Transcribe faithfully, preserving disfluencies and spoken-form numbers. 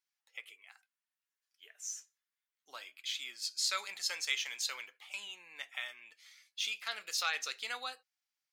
picking at. Yes. Like, she is so into sensation and so into pain, and she kind of decides, like, you know what?